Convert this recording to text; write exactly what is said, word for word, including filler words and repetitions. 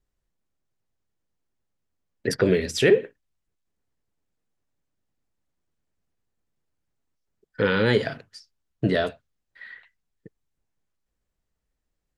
¿Es como stream? Ah, ya, pues. Ya.